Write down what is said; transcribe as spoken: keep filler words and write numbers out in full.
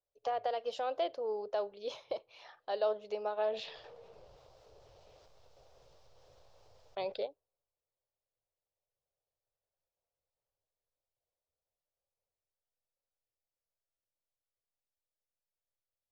T'as, t'as la question en tête ou t'as oublié à l'heure du démarrage? Ok.